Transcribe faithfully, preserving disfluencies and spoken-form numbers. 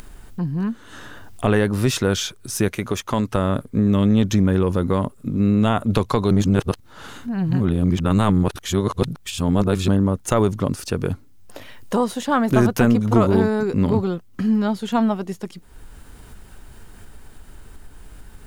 Mhm. Ale jak wyślesz z jakiegoś konta, no nie gmailowego, na, do kogo mi nam ma cały wgląd w ciebie. To słyszałam, jest nawet Ten taki Google, pro, y, no. Google. No, słyszałam, nawet jest taki